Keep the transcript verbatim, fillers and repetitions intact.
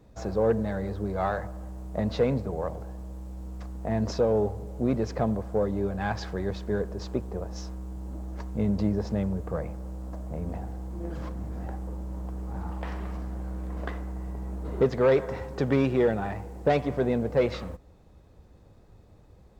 as ordinary as we are, and change the world. And so we just come before you and ask for your Spirit to speak to us. In Jesus' name we pray. Amen. Amen. Wow. It's great to be here, and I thank you for the invitation.